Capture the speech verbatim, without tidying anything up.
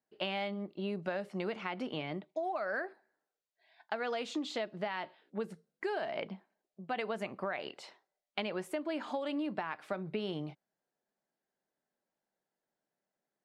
and you both knew it had to end, or a relationship that was good, but it wasn't great, and it was simply holding you back from being